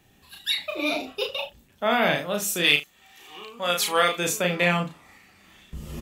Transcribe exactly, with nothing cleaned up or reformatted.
Alright, let's see. Let's rub this thing down.